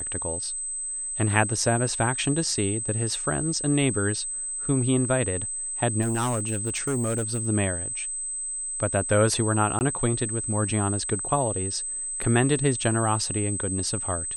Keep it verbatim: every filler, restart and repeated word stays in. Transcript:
spectacles, and had the satisfaction to see that his friends and neighbors whom he invited had no knowledge of the true motives of the marriage, but that those who were not unacquainted with Morgiana's good qualities commended his generosity and goodness of heart.